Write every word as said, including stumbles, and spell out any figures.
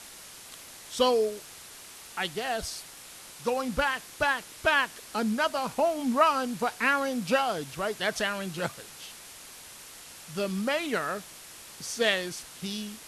So, I guess, going back, back, back, another home run for Aaron Judge, right? That's Aaron Judge. The mayor says he